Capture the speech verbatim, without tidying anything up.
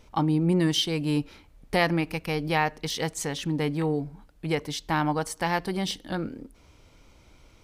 ami minőségi termékeket gyárt, és egyszer mindegy jó ügyet is támogatsz. Tehát, hogy én